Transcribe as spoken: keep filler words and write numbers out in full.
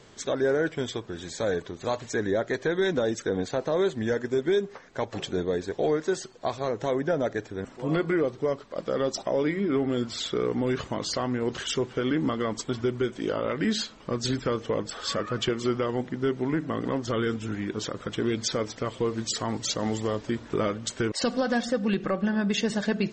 წყალი არ არის ჩვენ სოფელში საერთოდ. ათი წელი აკეთებენ, დაიწყებენ სათავეს, მიაგდებენ, გაფუჭდება ისე. ყოველ წელს ახალ თავიდან აკეთებენ. ბუნებრივად გვაქვს პატარა წყალი, რომელიც მოიხმარს სამი ოთხი სოფელი, მაგრამ წყლის დებეტი არ არის. ძირითადად ვართ საქაჩებზე დამოკიდებული, მაგრამ ძალიან ძვირია საქაჩები, ერთ საათს დაახლოებით სამოცი სამოცდაათი ლარი ჯდება. სოფლად არსებული პრობლემების შესახებ